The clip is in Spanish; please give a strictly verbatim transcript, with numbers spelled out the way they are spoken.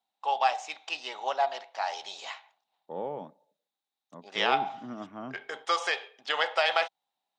como para decir que llegó la mercadería. Oh, ok. ¿Ya? Uh-huh. Entonces, yo me estaba imaginando